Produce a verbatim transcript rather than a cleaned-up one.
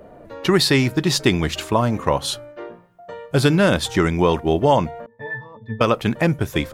to receive the Distinguished Flying Cross. As a nurse during World War One, Earhart developed an empathy for